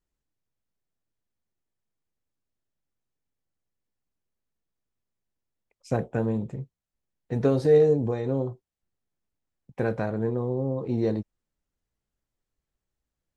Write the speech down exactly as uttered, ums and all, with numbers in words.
Exactamente. Entonces, bueno, tratar de no idealizar.